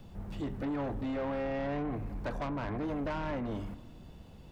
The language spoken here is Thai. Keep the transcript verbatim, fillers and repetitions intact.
ผิดประโยคเดียวเองแต่ความหมายมันก็ยังได้นี่